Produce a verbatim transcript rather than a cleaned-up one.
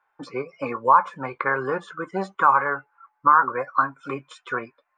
Ramsey, a watchmaker, lives with his daughter Margaret on Fleet Street.